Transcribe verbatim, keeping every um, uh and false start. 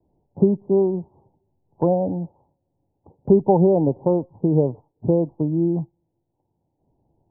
teachers, friends, people here in the church who have cared for you.